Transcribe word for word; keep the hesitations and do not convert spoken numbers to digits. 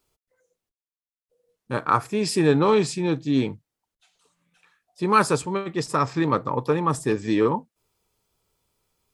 Αυτή η συνεννόηση είναι ότι θυμάστε, ας πούμε, και στα αθλήματα, όταν είμαστε δύο,